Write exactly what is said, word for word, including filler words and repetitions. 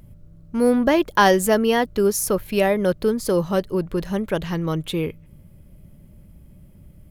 মুম্বাইত আলজামিয়া টুছ ছফিয়াৰ নতুন চৌহদ উদ্বোধন প্ৰধানমন্ত্ৰীৰ